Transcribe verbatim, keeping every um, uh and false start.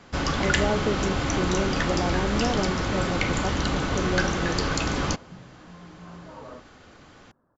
Els altres instruments de la banda van ser retocats posteriorment.